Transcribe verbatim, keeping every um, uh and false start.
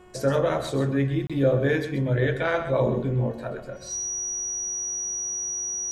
اضطراب افسردگی، دیابت، بیماری قلب و عروق مرتبط است.